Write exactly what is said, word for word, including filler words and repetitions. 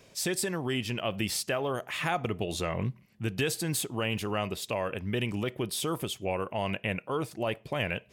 sits in a region of the stellar habitable zone, the distance range around the star admitting liquid surface water on an Earth-like planet,